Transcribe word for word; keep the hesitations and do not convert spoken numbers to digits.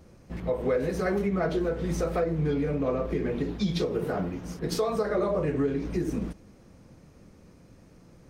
of wellness, I would imagine at least a five million dollars payment to each of the families. It sounds like a lot, but it really isn't.